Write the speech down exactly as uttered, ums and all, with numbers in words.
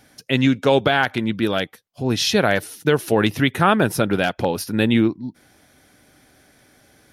And you'd go back and you'd be like, holy shit, I have there are forty-three comments under that post. And then you